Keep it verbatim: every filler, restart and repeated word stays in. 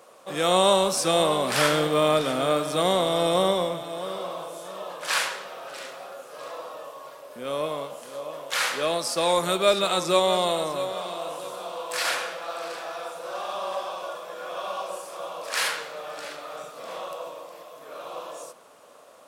Ya sahibel azam, Ya Ya sahibel azam,